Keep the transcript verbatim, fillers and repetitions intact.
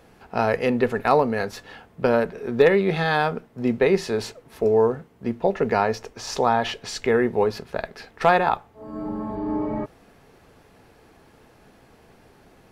uh, in different elements. But there you have the basis for the poltergeist slash scary voice effect. Try it out.